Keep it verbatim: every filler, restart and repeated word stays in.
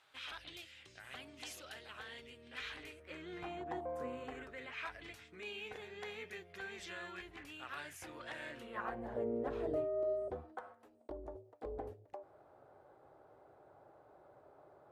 حقلي عندي سؤال عن النحلة اللي بتطير بالحقلة، مين اللي بده يجاوبني على سؤالي عن هالنحلة؟